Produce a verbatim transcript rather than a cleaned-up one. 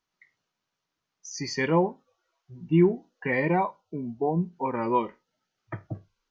Ciceró diu que era un bon orador.